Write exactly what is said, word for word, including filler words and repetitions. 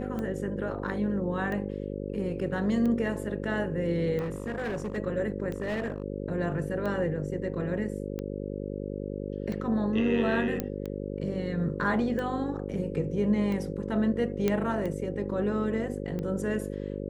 lejos del centro hay un lugar eh, que también queda cerca del Cerro de los Siete Colores, ¿puede ser? O la Reserva de los Siete Colores. Es como un eh... lugar eh, árido eh, que tiene supuestamente tierra de siete colores, entonces